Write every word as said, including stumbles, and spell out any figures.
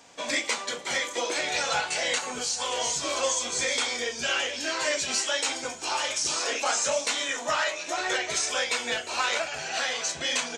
They get the paper, hell, I came from the slums. Hustle day and night, catch me slinging them pikes. If I don't get it right, back and slinging that pipe. I ain't spinning the